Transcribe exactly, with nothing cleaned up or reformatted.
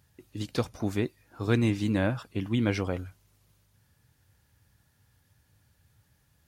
Victor Prouvé, René Wiener et Louis Majorelle.